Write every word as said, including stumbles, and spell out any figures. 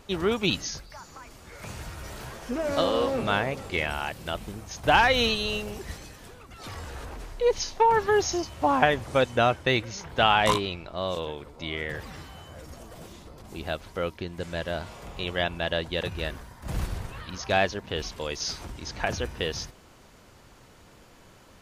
rubies. No. Oh my god, nothing's dying. It's four versus five, but nothing's dying. Oh dear. We have broken the meta, A RAM meta yet again. These guys are pissed, boys. These guys are pissed.